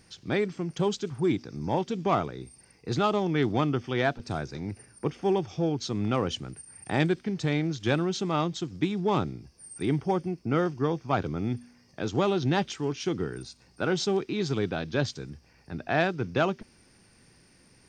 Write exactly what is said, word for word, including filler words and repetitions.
made from toasted wheat and malted barley, is not only wonderfully appetizing, but full of wholesome nourishment, and it contains generous amounts of B one, the important nerve growth vitamin, as well as natural sugars that are so easily digested and add the delicate